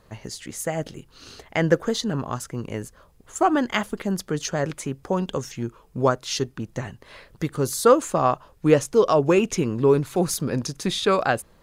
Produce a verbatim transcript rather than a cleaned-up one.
history, sadly. And the question I'm asking is, from an African spirituality point of view, what should be done? Because so far, we are still awaiting law enforcement to show us